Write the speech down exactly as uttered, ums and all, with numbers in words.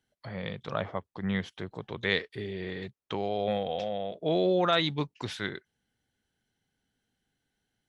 えっと、ライフハックニュースということで、えっと、オーライブックス